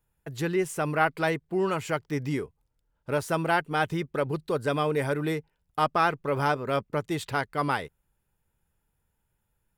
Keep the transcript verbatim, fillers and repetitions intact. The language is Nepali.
राज्यले सम्राटलाई पूर्ण शक्ति दियो र सम्राटमाथि प्रभुत्व जमाउनेहरूले अपार प्रभाव र प्रतिष्ठा कमाए।